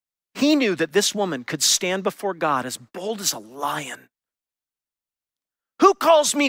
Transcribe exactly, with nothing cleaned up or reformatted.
He knew that this woman could stand before God as bold as a lion. Who calls me